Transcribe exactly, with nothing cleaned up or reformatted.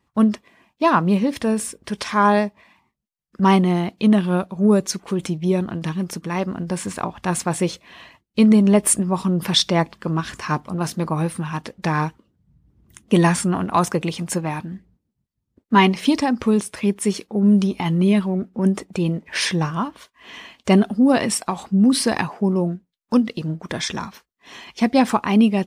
Und ja, mir hilft es total, meine innere Ruhe zu kultivieren und darin zu bleiben. Und das ist auch das, was ich in den letzten Wochen verstärkt gemacht habe und was mir geholfen hat, da gelassen und ausgeglichen zu werden. Mein vierter Impuls dreht sich um die Ernährung und den Schlaf, denn Ruhe ist auch Muße, Erholung und eben guter Schlaf. Ich habe ja vor einiger